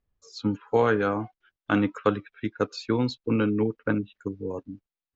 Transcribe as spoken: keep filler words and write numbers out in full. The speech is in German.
zum Vorjahr eine Qualifikationsrunde notwendig geworden.